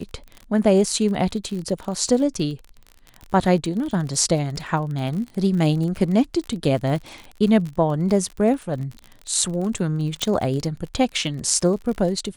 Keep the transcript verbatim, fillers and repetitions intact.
when they assume attitudes of hostility. But I do not understand how men, remaining connected together in a bond as brethren, sworn to a mutual aid and protection, still propose to